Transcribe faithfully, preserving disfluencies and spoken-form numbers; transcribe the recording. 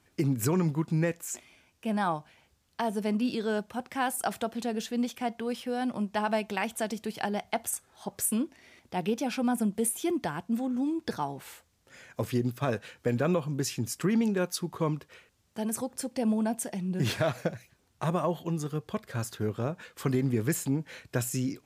In so einem guten Netz. Genau. Also wenn die ihre Podcasts auf doppelter Geschwindigkeit durchhören und dabei gleichzeitig durch alle Apps hopsen, da geht ja schon mal so ein bisschen Datenvolumen drauf. Auf jeden Fall. Wenn dann noch ein bisschen Streaming dazu kommt, dann ist ruckzuck der Monat zu Ende. Ja, aber auch unsere Podcast-Hörer, von denen wir wissen, dass sie